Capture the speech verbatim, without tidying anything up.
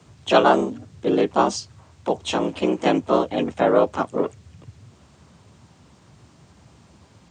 Jalan Belibas, Tok Chang Keng Temple and Farrer Park Road.